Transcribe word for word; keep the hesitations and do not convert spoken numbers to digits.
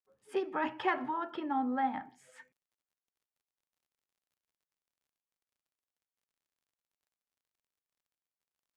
Zebra cat walking on lamps.